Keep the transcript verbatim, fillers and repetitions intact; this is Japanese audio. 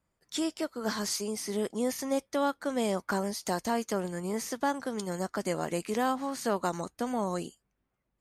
キー局が発信するニュースネットワーク名を冠したタイトルのニュース番組の中ではレギュラー放送が最も多い。